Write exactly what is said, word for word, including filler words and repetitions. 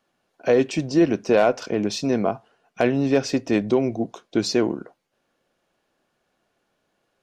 a étudié le théâtre et le cinéma à l'université Dongguk de Séoul.